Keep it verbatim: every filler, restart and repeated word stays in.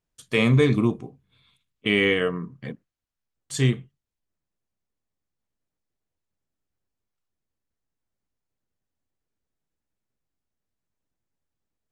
Ten del grupo. Eh, eh, sí,